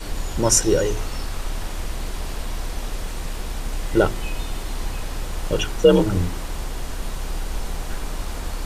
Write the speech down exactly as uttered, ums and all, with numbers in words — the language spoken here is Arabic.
مصري أيضا. لا، هو شخصية مهمة.